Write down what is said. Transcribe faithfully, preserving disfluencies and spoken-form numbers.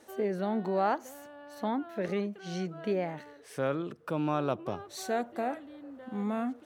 Ses angoisses sont frigidaires. Seul comme un lapin. Chacun m'a